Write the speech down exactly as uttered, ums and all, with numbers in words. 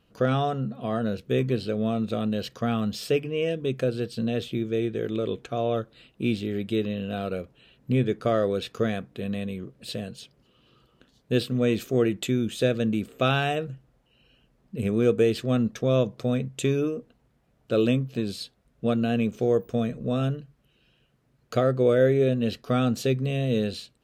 Crown aren't as big as the ones on this Crown Signia because it's an S U V. They're a little taller, easier to get in and out of. Neither car was cramped in any sense. This one weighs forty-two seventy-five. The wheelbase one twelve point two. The length is one ninety-four point one. Cargo area in this Crown Signia is